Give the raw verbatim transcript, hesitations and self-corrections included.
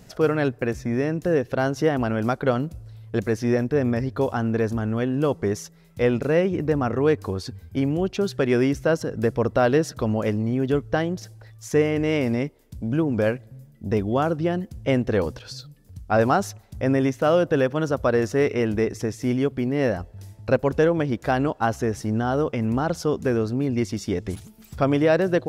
fueron el presidente de Francia, Emmanuel Macron, el presidente de México, Andrés Manuel López, el rey de Marruecos y muchos periodistas de portales como el New York Times, C N N, Bloomberg, The Guardian, entre otros. Además, en el listado de teléfonos aparece el de Cecilio Pineda, reportero mexicano asesinado en marzo de dos mil diecisiete. Familiares de